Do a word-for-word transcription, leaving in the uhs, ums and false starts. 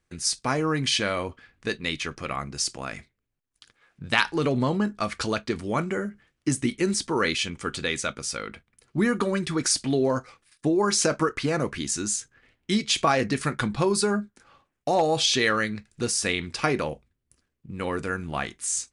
inspiring show that nature put on display. That little moment of collective wonder is the inspiration for today's episode. We're going to explore four separate piano pieces, each by a different composer, all sharing the same title, Northern Lights.